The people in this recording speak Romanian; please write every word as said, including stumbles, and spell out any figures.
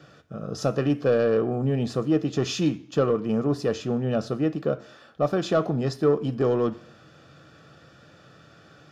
satelite Uniunii Sovietice și celor din Rusia și Uniunea Sovietică, la fel și acum este o ideologie.